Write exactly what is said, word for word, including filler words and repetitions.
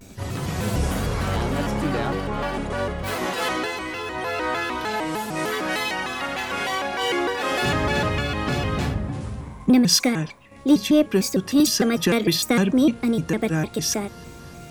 That's two down. नमस्कार, लीजिए प्रस्तुत है समाचार विस्तार में अनीता बरार के साथ।